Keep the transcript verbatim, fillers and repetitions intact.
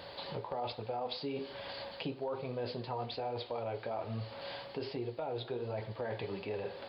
across the valve seat. Keep working this until I'm satisfied I've gotten the seat about as good as I can practically get it.